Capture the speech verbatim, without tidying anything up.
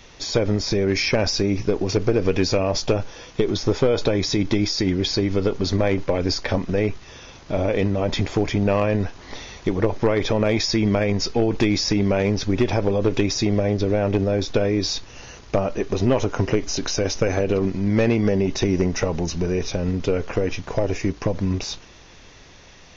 seven series chassis that was a bit of a disaster. It was the first A C D C receiver that was made by this company uh, in nineteen forty-nine. It would operate on A C mains or D C mains. We did have a lot of D C mains around in those days, but it was not a complete success. They had uh, many many teething troubles with it and uh, created quite a few problems.